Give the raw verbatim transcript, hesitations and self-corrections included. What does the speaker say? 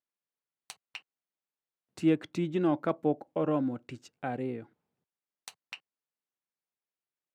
Tiek tijno kapok oromo tich ariyo